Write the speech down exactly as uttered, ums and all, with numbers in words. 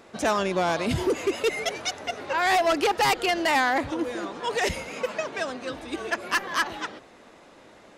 Tell anybody. All right, well, get back in there. I will. Okay. I'm feeling guilty.